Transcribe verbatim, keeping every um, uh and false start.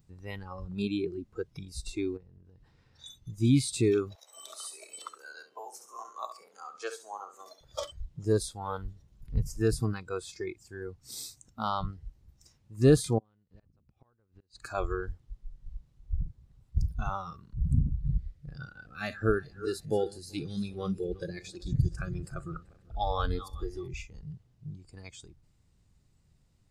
then I'll immediately put these two in. These two, let's see, both of them, okay, no, just one of them. This one, it's this one that goes straight through. Um, this one, that's a part of this cover. Um, uh, I heard this bolt is the only one bolt that actually keeps the timing cover on its position. You can actually